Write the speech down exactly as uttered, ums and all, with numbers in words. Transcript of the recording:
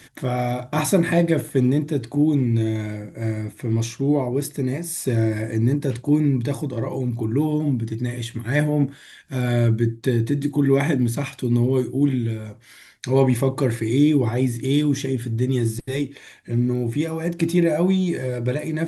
فأحسن حاجة في إن أنت تكون آه، آه، في مشروع وسط ناس، آه، إن أنت تكون بتاخد آرائهم كلهم، بتتناقش معاهم، آه، بتدي كل واحد مساحته إن هو يقول آه، هو بيفكر في إيه وعايز إيه وشايف الدنيا إزاي. إنه في أوقات كتيرة قوي آه، بلاقي